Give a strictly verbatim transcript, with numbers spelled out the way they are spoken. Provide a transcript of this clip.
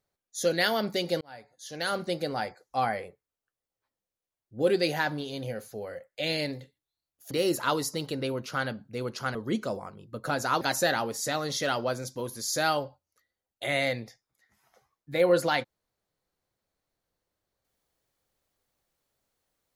So now I'm thinking like, so now I'm thinking like, all right, what do they have me in here for? And for days I was thinking they were trying to, they were trying to RICO on me because I, like I said, I was selling shit I wasn't supposed to sell. And they was like,